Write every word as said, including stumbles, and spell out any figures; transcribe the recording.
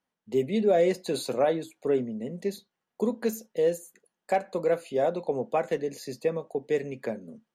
Debido a estos rayos prominentes, Crookes es cartografiado como parte del sistema copernicano.